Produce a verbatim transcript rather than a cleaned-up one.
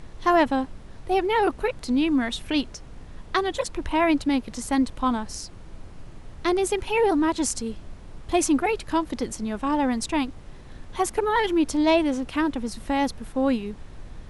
However, they have now equipped a numerous fleet, and are just preparing to make a descent upon us. And His Imperial Majesty, placing great confidence in your valour and strength, has commanded me to lay this account of his affairs before you,